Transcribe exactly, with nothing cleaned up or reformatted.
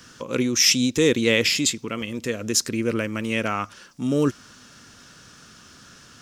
riuscite, riesci sicuramente a descriverla in maniera molto